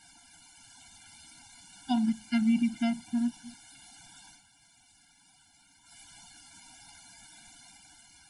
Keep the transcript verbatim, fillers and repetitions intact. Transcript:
Fammi riflettere.